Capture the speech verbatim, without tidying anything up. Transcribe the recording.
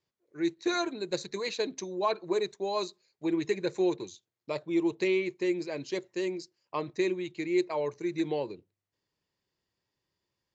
return the situation to what where it was when we take the photos. Like we rotate things and shift things until we create our three D model.